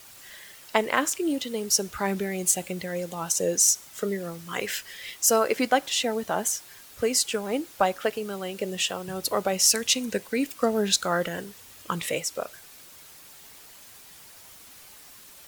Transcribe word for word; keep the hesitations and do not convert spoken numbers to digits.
and asking you to name some primary and secondary losses from your own life. So if you'd like to share with us, please join by clicking the link in the show notes or by searching the Grief Growers Garden on Facebook.